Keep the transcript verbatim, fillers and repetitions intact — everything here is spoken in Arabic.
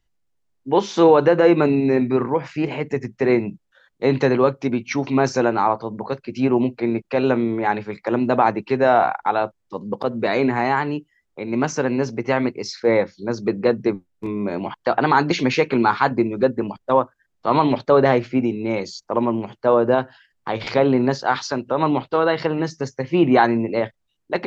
بص، هو ده دايما بنروح فيه حته الترند. انت دلوقتي بتشوف مثلا على تطبيقات كتير، وممكن نتكلم يعني في الكلام ده بعد كده على تطبيقات بعينها يعني. ان مثلا الناس بتعمل اسفاف، ناس بتقدم محتوى. انا ما عنديش مشاكل مع حد انه يقدم محتوى طالما المحتوى ده هيفيد الناس، طالما المحتوى ده هيخلي الناس احسن، طالما المحتوى ده هيخلي الناس تستفيد يعني من الاخر.